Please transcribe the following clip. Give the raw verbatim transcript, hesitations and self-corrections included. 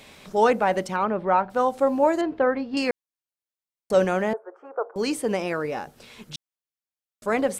Employed by the town of Rockville for more than thirty years, also known as the chief of police in the area. A friend of